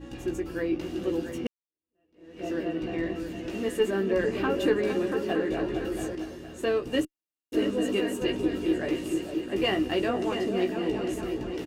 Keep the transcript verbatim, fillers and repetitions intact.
This is a great little tip that is written in here. And this is under How to Read with the Tethered Elements. So this things get sticky, he writes. Again, I don't want to make rules.